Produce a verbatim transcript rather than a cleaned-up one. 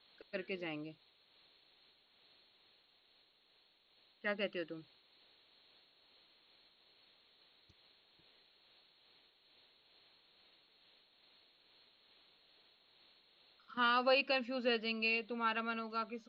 करके जाएंगे। क्या कहते हो तुम? हाँ, वही कंफ्यूज रह जाएंगे। तुम्हारा मन होगा कि